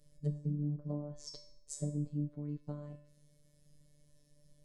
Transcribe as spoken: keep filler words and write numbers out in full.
The Feeling Lost, seventeen forty-five.